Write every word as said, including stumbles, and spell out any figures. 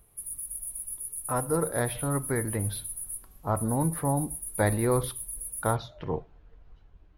Other Ashlar buildings are known from Palaios Castro.